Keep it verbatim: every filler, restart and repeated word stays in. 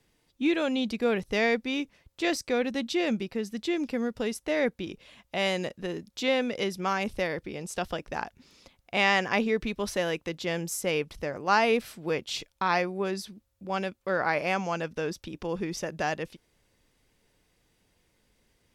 You don't need to go to therapy. Just go to the gym because the gym can replace therapy. And the gym is my therapy and stuff like that. And I hear people say like the gym saved their life, which I was one of, or I am one of those people who said that if